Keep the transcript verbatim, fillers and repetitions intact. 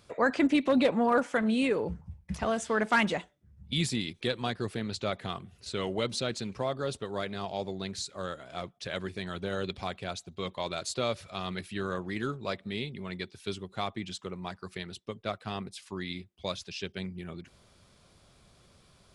Where can people get more from you? Tell us where to find you. Easy, get microfamous dot com. So website's in progress, but right now all the links are out to everything are there, the podcast, the book, all that stuff. Um, if you're a reader like me, you want to get the physical copy, just go to microfamous book dot com. It's free plus the shipping, you know, the